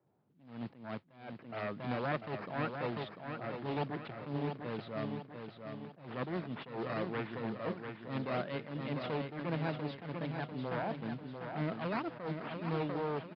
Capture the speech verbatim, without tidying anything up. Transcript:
or anything like that. Uh, you know, a lot of folks aren't as uh, global to food as um, as um, as others, and so uh, we're going both. And uh, and and so we're going to have this kind of thing happen more often. Uh, a lot of folks, you know, will